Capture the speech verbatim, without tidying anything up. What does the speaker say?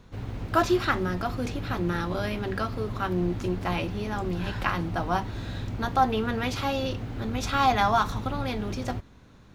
ก็ที่ผ่านมาก็คือที่ผ่านมาเว้ยมันก็คือความจริงใจที่เรามีให้กันแต่ว่าณตอนนี้มันไม่ใช่มันไม่ใช่แล้วอ่ะเขาก็ต้องเรียนรู้ที่จะ